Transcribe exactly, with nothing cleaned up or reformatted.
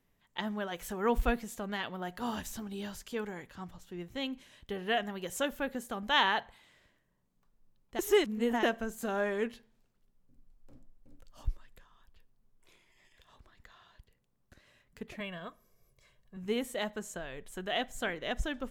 And we're like, so we're all focused on that. And we're like, oh, if somebody else killed her, it can't possibly be the thing. Da, da, da. And then we get so focused on that. That's it in this episode. Oh my God. Oh my God. Katrina, this episode. So the episode, the episode before